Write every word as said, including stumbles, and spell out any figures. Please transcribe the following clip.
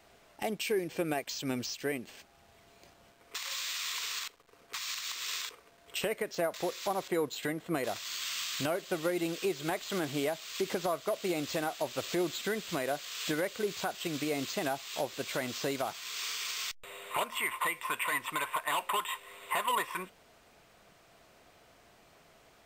and tune for maximum strength. Check its output on a field strength meter. Note the reading is maximum here because I've got the antenna of the field strength meter directly touching the antenna of the transceiver. Once you've peaked the transmitter for output, have a listen.